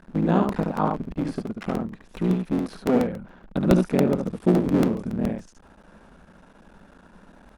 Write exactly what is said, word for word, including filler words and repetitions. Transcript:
We now cut out a piece of the trunk, three feet square, and this gave us the full view of the nest.